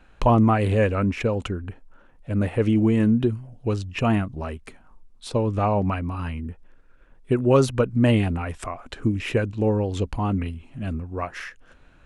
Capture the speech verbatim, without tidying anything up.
upon my head unsheltered, and the heavy wind was giant-like, so thou my mind. It was but man, I thought, who shed laurels upon me, and the rush